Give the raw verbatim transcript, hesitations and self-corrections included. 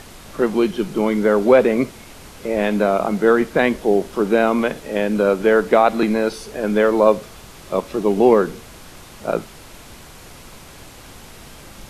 privilege of doing their wedding, and uh, I'm very thankful for them and uh, their godliness and their love uh, for the Lord. Uh,